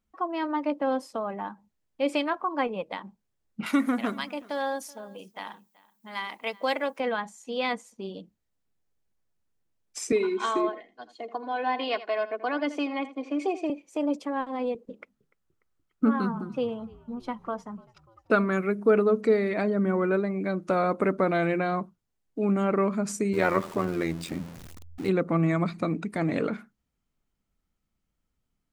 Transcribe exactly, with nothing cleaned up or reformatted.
Comía más que todo sola. Y si no, con galleta. Pero más que todo solita. La- recuerdo que lo hacía así. Sí, sí. Ahora no sé cómo lo haría, pero recuerdo que sí, le, sí, sí, sí, sí le echaba galletica. Ah, sí, muchas cosas. También recuerdo que ay, a mi abuela le encantaba preparar, era un arroz así, arroz con leche, y le ponía bastante canela.